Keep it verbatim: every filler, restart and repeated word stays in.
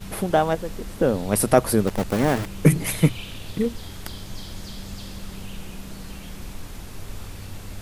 aprofundar mais a questão. Mas você tá conseguindo acompanhar?